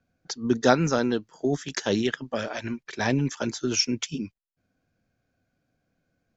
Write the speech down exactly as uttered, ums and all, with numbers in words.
begann seine Profikarriere bei einem kleinen französischen Team.